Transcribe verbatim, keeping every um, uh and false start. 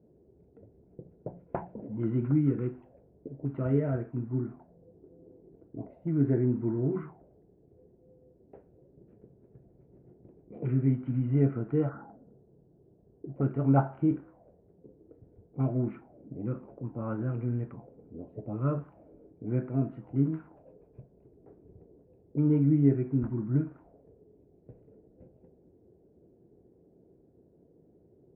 des aiguilles avec une couturière avec une boule. Donc si vous avez une boule rouge, je vais utiliser un flotteur, un flotteur marqué en rouge. Et là, comme par hasard, je ne l'ai pas. Alors c'est pas grave, je vais prendre cette ligne, une aiguille avec une boule bleue,